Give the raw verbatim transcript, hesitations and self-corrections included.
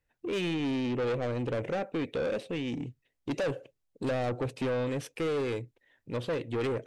y lo dejan entrar rápido y todo eso y, y tal. La cuestión es que, no sé, yo dije,